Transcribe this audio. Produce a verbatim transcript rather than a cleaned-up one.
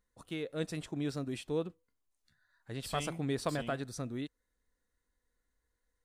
Porque antes a gente comia o sanduíche todo. A gente sim, passa a comer só sim. metade do sanduíche.